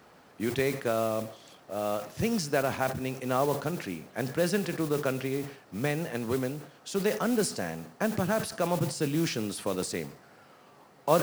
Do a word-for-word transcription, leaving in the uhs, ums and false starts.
You take uh, uh, things that are happening in our country and present it to the country, men and women, so they understand and perhaps come up with solutions for the same. और